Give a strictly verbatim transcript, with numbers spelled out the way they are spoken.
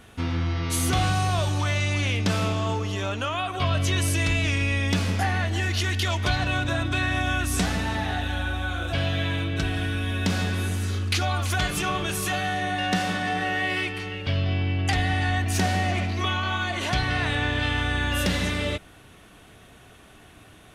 So we know you're not what you seem, and you could go better than this. Better than this. Confess your mistake and take my hand.